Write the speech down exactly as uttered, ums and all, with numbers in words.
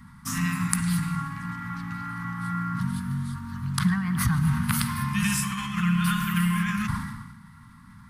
Hello, Ensom.